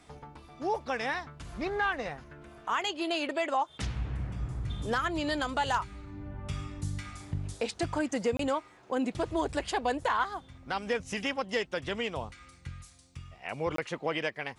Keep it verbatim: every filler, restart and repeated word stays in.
ಹೂ ಕಣೆ, ನಿನ್ನಾಣೆ. ಆಣೆ ಗಿಣೆ ಇಡ್ಬೇಡ್ವೋ, ನಾನ್ ನಿನ್ನ ನಂಬಲ್ಲ. ಎಷ್ಟಕ್ಕೋಯ್ತು ಜಮೀನು? ಒಂದ್ ಇಪ್ಪತ್ ಮೂವತ್ ಲಕ್ಷ ಬಂತಾ? ನಮ್ದೇನ್ ಸಿಟಿ ಮಧ್ಯೆ ಇತ್ತ ಜಮೀನು? ಮೂರ್ ಲಕ್ಷಕ್ಕೆ ಹೋಗಿದೆ ಕಣೆ.